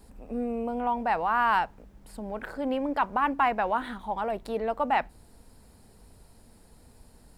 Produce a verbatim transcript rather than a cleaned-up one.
มึงลองแบบว่าสมมติคืนนี้มึงกลับบ้านไปแบบว่าหาของอร่อยกินแล้วก็แบบ